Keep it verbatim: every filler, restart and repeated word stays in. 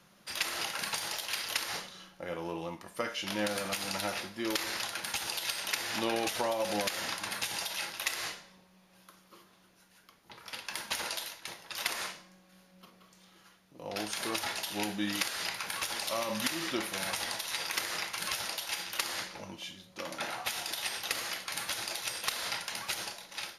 I got a little imperfection there that I'm going to have to deal with. No problem. The holster will be uh, beautiful when she's done.